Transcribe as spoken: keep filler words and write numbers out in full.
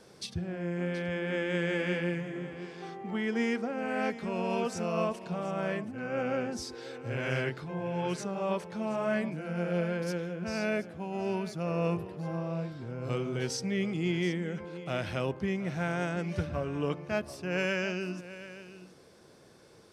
Each day we leave echoes of kindness, echoes of kindness, echoes of kindness. A listening ear, a helping hand, a look that says,